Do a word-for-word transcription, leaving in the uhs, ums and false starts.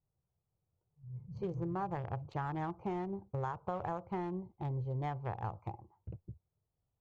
She is the mother of John Elkann, Lapo Elkann, and Ginevra Elkann.